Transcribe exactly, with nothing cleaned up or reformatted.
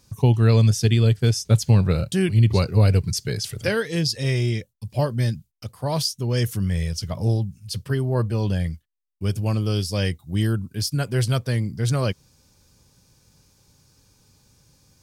Cool grill in the city like this. That's more of a dude. You need wide, wide open space for that. There is a apartment across the way from me. It's like an old, it's a pre-war building with one of those like weird. It's not. There's nothing. There's no like